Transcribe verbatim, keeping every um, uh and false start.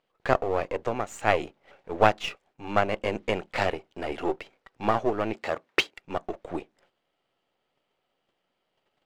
ka oa e dho Masai wach mane en Enkare Nairobi, ma hulo ni kar pi ma okwe.